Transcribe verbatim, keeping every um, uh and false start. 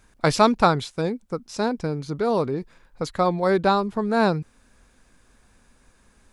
I sometimes think that Santan's ability has come way down from then.